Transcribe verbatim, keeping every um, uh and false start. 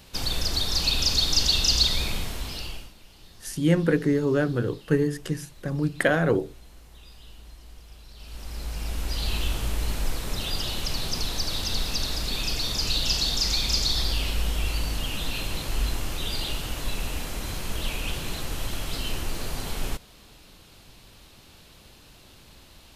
Siempre he querido jugármelo, pero es que está muy caro.